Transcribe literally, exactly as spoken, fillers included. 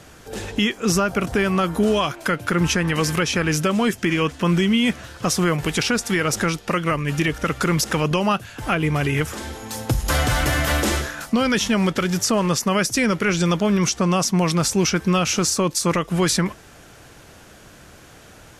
И запертые на Гоа, как крымчане возвращались домой в период пандемии, о своем путешествии расскажет программный директор Крымского дома Алим Алиев. Ну и начнем мы традиционно с новостей, но прежде напомним, что нас можно слушать на шестьсот сорок восемь